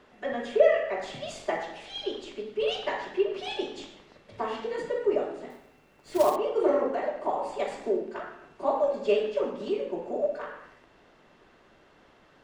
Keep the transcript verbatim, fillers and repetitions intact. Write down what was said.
Będą ćwierkać, świstać, kwilić, pitpilitać i pimpilić. Ptaszki następujące. Słowik, wróbel, kos, jaskółka, kogut, dzięcioł, gil, kukułka.